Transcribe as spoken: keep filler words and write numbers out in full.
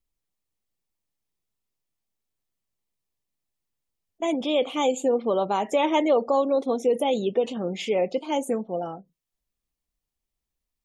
那你这也太幸福了吧！竟然还能有高中同学在一个城市，这太幸福了。